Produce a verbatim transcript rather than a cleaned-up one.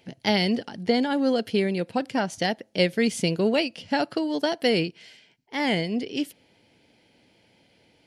And then I will appear in your podcast app every single week. How cool will that be? And if